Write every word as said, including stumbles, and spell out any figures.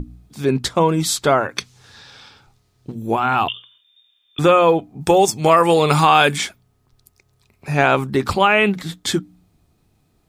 than Tony Stark. Wow. Though both Marvel and Hodge have declined to